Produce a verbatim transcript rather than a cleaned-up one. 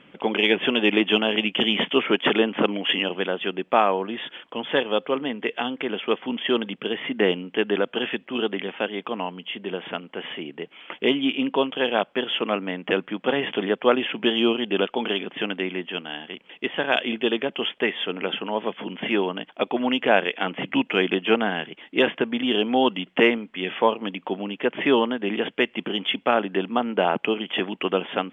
La Congregazione dei Legionari di Cristo, Sua Eccellenza Monsignor Velasio De Paulis, conserva attualmente anche la sua funzione di presidente della Prefettura degli Affari Economici della Santa Sede. Egli incontrerà personalmente al più presto gli attuali superiori della Congregazione dei Legionari e sarà il delegato stesso nella sua nuova funzione a comunicare anzitutto ai legionari e a stabilire modi, tempi e forme di comunicazione degli aspetti principali del mandato ricevuto dal Santo